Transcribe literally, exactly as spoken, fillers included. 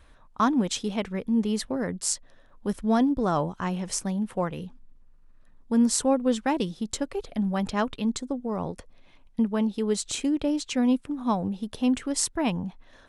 on which he had written these words, "With one blow I have slain forty." When the sword was ready, he took it and went out into the world, and when he was two days' journey from home, he came to a spring,